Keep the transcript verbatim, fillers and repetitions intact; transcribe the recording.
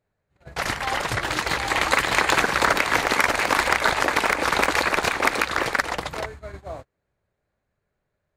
Very, very well.